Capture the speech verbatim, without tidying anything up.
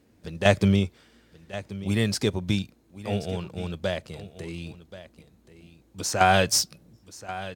Vendectomy. Vendectomy. We didn't skip a beat on on, on the back end. They, besides besides.